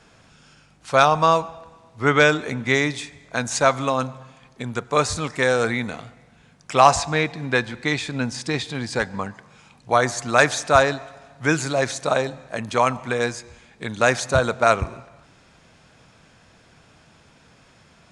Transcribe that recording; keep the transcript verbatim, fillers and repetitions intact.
Fiamma, Vivell, Engage, and Savlon in the personal care arena, Classmate in the education and stationery segment, Wise Lifestyle, Will's Lifestyle, and John Players in lifestyle apparel.